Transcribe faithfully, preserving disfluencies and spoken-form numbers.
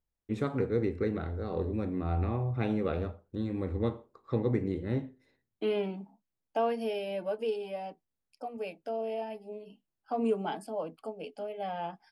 kiểm soát được cái việc lên mạng xã hội của mình mà nó hay như vậy không, nhưng mình không có không có bị nghiện ấy. Ừ. Tôi thì bởi vì à, công việc tôi à, không dùng mạng xã hội, công việc tôi là